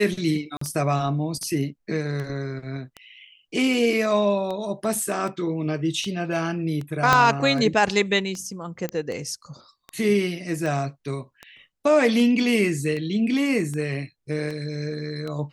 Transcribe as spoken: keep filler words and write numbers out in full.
Berlino stavamo, sì, eh, e ho, ho passato una decina d'anni Ah, tra... quindi parli benissimo anche tedesco. Sì, esatto. Poi l'inglese, l'inglese, eh, ho